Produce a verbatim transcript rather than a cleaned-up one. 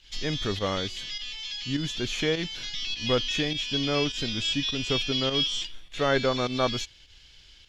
improvise. Use the shape, but change the notes and the sequence of the notes. Try it on another